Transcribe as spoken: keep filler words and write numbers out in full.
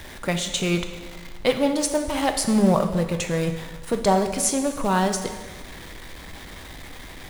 Gratitude. It renders them perhaps more obligatory, for delicacy requires that